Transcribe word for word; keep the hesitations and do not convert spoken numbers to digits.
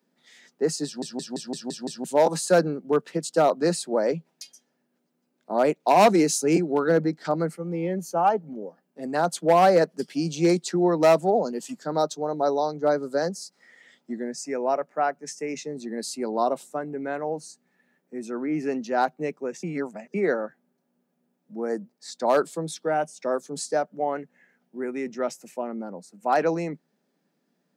This is all of a sudden we're pitched out this way. All right, obviously we're going to be coming from the inside more. And that's why at the P G A Tour level, and if you come out to one of my long drive events, you're going to see a lot of practice stations. You're going to see a lot of fundamentals. There's a reason Jack Nicklaus here, here would start from scratch, start from step one, really address the fundamentals. Vitally important.